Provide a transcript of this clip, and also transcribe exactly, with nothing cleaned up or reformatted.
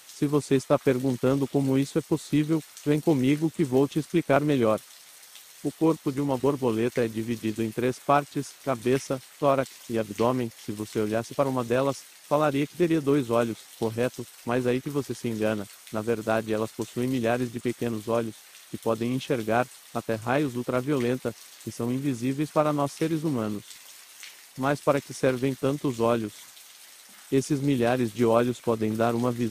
Se você está perguntando como isso é possível, vem comigo que vou te explicar melhor. O corpo de uma borboleta é dividido em três partes, cabeça, tórax e abdômen. Se você olhasse para uma delas, falaria que teria dois olhos, correto? Mas aí que você se engana. Na verdade, elas possuem milhares de pequenos olhos, que podem enxergar, até raios ultravioleta, que são invisíveis para nós seres humanos. Mas para que servem tantos olhos? Esses milhares de olhos podem dar uma visão